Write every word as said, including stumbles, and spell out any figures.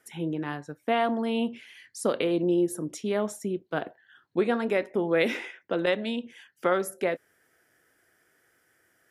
hanging out as a family. So it needs some T L C, but we're gonna get through it. But let me first get